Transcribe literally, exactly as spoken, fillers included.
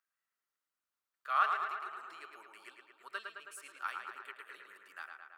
காலிறுதிக்கு முந்தைய போட்டியில் முதல் இன்னிங்ஸில் ஐந்து விக்கெட்டுகளை வீழ்த்தினார்.